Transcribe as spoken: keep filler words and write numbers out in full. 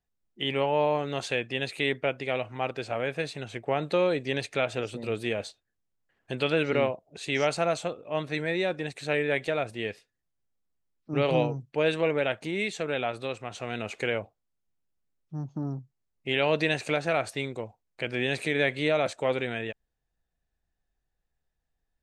Y luego, no sé, tienes que ir práctica los martes a veces y no sé cuánto, y tienes clase los Sí, otros días. Entonces, sí. bro, si vas a las o- once y media, tienes que salir de aquí a las diez. Luego, Ujú, puedes volver aquí sobre las dos más o menos, creo. ujú. Y luego tienes clase a las cinco, que te tienes que ir de aquí a las cuatro y media.